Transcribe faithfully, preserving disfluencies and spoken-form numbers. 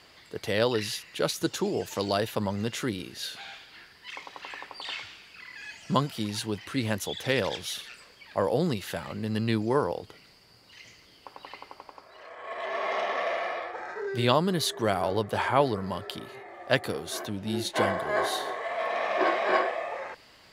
The tail is just the tool for life among the trees. Monkeys with prehensile tails are only found in the New World. The ominous growl of the howler monkey echoes through these jungles.